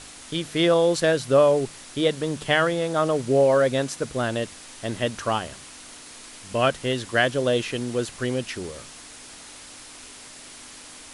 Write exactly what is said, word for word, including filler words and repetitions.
He feels as though he had been carrying on a war against the planet and had triumphed. But his gratulation was premature.